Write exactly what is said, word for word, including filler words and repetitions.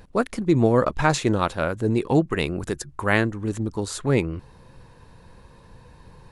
What could be more appassionata than the opening with its grand rhythmical swing?